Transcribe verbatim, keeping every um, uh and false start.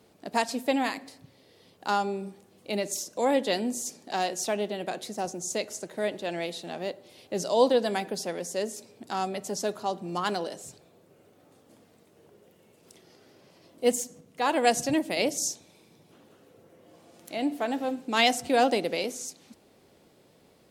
Apache Fineract, um, in its origins, uh, it started in about two thousand six, the current generation of it, is older than microservices. Um, it's a so-called monolith. It's got a REST interface in front of a MySQL database.